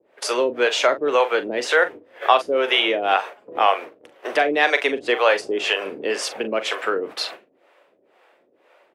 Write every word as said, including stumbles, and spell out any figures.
It's a little bit sharper, a little bit nicer. Also, the uh, um, dynamic image stabilization has been much improved.